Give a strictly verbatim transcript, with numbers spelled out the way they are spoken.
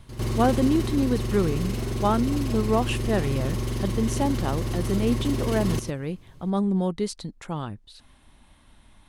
While the mutiny was brewing, Juan Le Roche-Ferrier had been sent out as an agent or emissary among the more distant tribes.